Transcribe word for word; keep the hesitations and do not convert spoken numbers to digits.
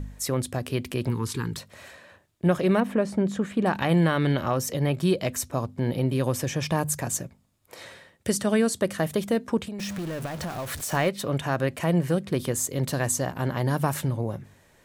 Sanktionspaket gegen Russland. Noch immer flössen zu viele Einnahmen aus Energieexporten in die russische Staatskasse. Pistorius bekräftigte, Putin spiele weiter auf Zeit und habe kein wirkliches Interesse an einer Waffenruhe.